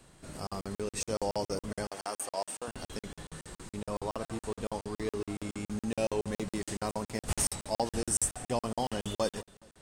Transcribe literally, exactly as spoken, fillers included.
um, and really show all that Maryland has to offer. I think, you know, a lot of people don't really know, maybe if you're not on campus, all that is going on and what